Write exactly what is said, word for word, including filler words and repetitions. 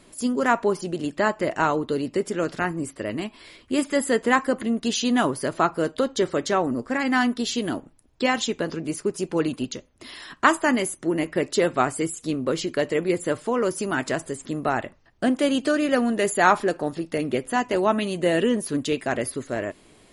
Singura posibilitate a autorităților transnistrene este să treacă prin Chișinău, să facă tot ce făceau în Ucraina în Chișinău, chiar și pentru discuții politice. Asta ne spune că ceva se schimbă și că trebuie să folosim această schimbare. În teritoriile unde se află conflicte înghețate, oamenii de rând sunt cei care suferă.